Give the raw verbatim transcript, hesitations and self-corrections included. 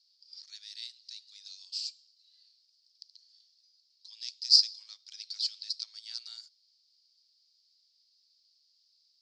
reverente y cuidadoso. Conéctese con la predicación de esta mañana.